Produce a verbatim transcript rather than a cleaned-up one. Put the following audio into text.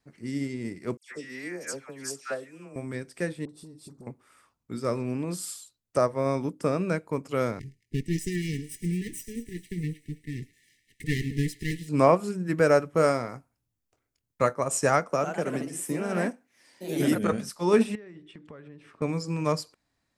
E eu peguei essa essa universidade universidade no momento que a gente, tipo, os alunos estavam lutando, né, contra contra essa discriminação praticamente, porque criaram dois prédios novos e liberaram para para classe A, claro, que era medicina, né? E para Uhum. psicologia. E, tipo, a gente ficamos no nosso